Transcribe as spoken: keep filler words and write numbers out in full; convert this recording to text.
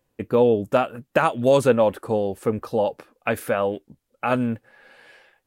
a goal. That that was an odd call from Klopp, I felt. And